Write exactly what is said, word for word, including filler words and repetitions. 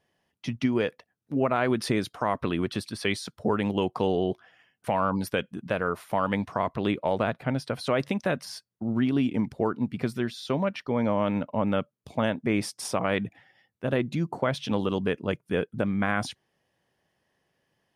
to do it what I would say is properly, which is to say supporting local farms that that are farming properly, all that kind of stuff. So I think that's really important because there's so much going on on the plant-based side that I do question a little bit, like the the mass